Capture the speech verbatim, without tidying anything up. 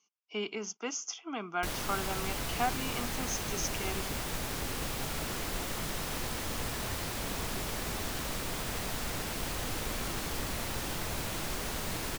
He is best remembered for the Mercalli intensity scale.